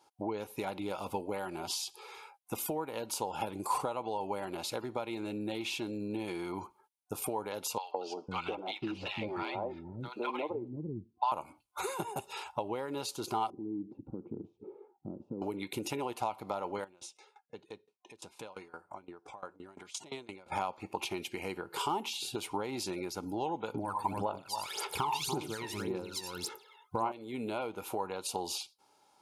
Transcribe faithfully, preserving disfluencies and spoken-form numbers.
with the idea of awareness. The Ford Edsel had incredible awareness. Everybody in the nation knew the Ford Edsel was going to be the thing, right? right? No, nobody, nobody, nobody bought them. Awareness does not lead to purchase. Uh, so when you continually talk about awareness, it, it, it's a failure on your part and your understanding of how people change behavior. Consciousness raising is a little bit more complex. Consciousness raising is, Brian, you know the Ford Edsel's